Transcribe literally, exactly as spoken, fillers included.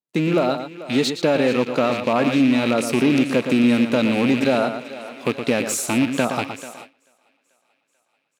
ತಿಂಗಳ ಎಷ್ಟಾರೆ ರೊಕ್ಕ ಬಾಡಿಗೆ ಮ್ಯಾಲ ಸುರಿಲಿಕತ್ತೀನಿ ಅಂತ ನೋಡಿದ್ರ ಹೊಟ್ಯಾಗ ಸಂಕಟ